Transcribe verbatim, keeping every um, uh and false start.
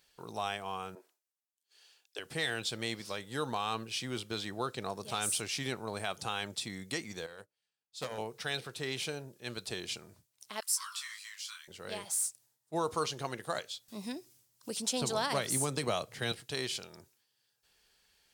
rely on their parents. And maybe like your mom, she was busy working all the yes. time, so she didn't really have time to get you there. So transportation, invitation. Absolutely. Two huge things, right? Yes. For a person coming to Christ. Mm-hmm. We can change so, lives. Right. You wouldn't think about transportation.